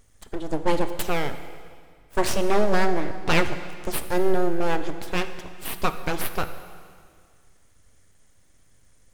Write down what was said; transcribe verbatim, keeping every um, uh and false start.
under the weight of terror, for she no longer doubted this unknown man had tracked her step by step.